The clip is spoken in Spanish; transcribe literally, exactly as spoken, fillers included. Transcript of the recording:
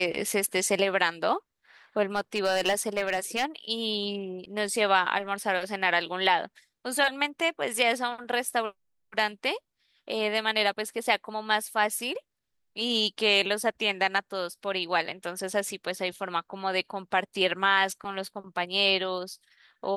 se esté celebrando o el motivo de la celebración y nos lleva a almorzar o cenar a algún lado. Usualmente pues ya es a un restaurante, eh, de manera pues que sea como más fácil y que los atiendan a todos por igual. Entonces así pues hay forma como de compartir más con los compañeros